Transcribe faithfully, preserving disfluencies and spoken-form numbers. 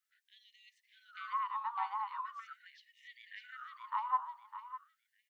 Remember that it was so much fun, and I haven't, and I haven't, and I haven't.